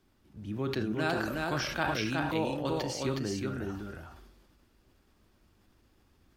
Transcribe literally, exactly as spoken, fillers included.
Bibotedunak koska egingo ote zion beldurra.